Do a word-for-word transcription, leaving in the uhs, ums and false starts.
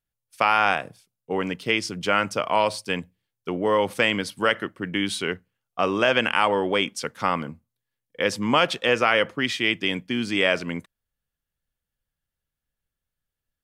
five, or in the case of Johntá Austin, the world-famous record producer, eleven-hour waits are common. As much as I appreciate the enthusiasm and